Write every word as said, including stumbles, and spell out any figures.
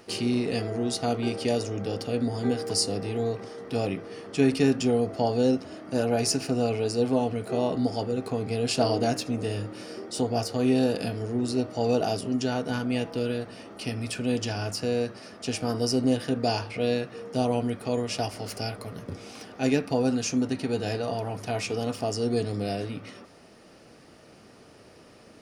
که امروز هم یکی از رویدادهای مهم اقتصادی رو داریم، جایی که جروم پاول رئیس فدرال رزرو آمریکا مقابل کنگره شهادت میده. صحبت‌های امروز پاول از اون جهت اهمیت داره که میتونه جهت چشمانداز نرخ بهره در آمریکا رو شفافتر کنه. اگر پاول نشون بده که به دلیل آرامتر شدن فضای بین‌المللی